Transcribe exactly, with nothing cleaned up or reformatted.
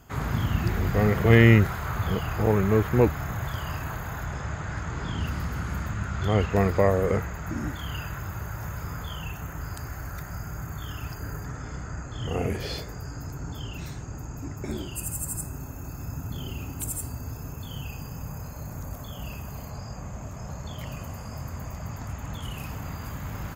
Burning clean. Holding no smoke. Nice burning fire right there. Nice.